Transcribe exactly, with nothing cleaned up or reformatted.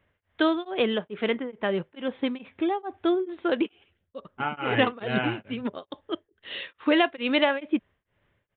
todo en los diferentes estadios, pero se mezclaba todo el sonido. Ay, era malísimo. Claro. Fue la primera vez y